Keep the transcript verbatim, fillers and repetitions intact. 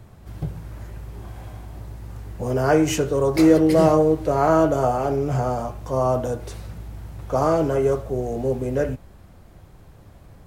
وعن عائشة رضي الله تعالى عنها قالت كان يقوم من